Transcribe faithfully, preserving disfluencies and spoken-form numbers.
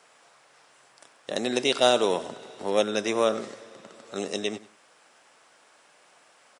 يعني الذي قالوه هو الذي هو